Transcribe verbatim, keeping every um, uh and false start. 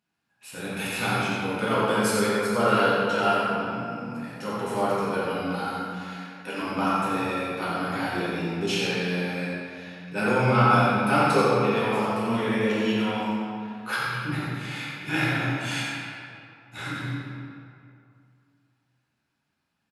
Sarebbe tragico, però penso che la squadra già mh, è troppo forte per non, per non battere il Parma Cagliari. Invece la Roma, beh, intanto gli abbiamo fatto noi il regalino con...